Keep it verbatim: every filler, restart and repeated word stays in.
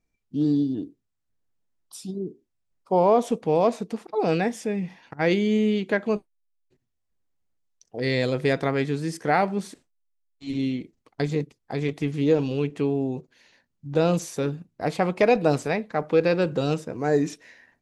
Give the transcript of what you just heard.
E sim, posso, posso, eu tô falando, né? Cê- Aí, o que acontece? Ela veio através dos escravos e a gente, a gente via muito dança. Achava que era dança, né? Capoeira era dança, mas